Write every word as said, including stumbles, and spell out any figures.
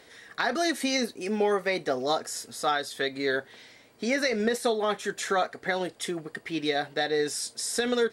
I believe he is more of a deluxe size figure. He is a missile launcher truck, apparently to Wikipedia, that is similar